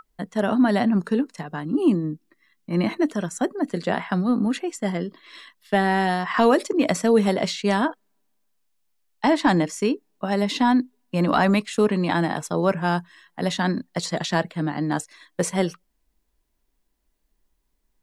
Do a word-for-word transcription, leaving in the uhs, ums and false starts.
ترى هم لأنهم كلهم تعبانين، يعني إحنا ترى صدمة الجائحة مو مو شيء سهل. فحاولت إني أسوي هالأشياء علشان نفسي وعلشان يعني وآي ميك شور إني أنا أصورها علشان أشاركها مع الناس. بس هل